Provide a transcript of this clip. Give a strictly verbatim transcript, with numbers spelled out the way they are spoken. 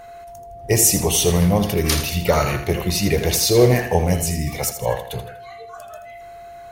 Essi possono inoltre identificare e perquisire persone o mezzi di trasporto.